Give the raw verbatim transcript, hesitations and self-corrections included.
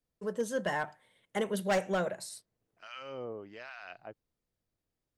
what this is about, and it was White Lotus. Oh, yeah. I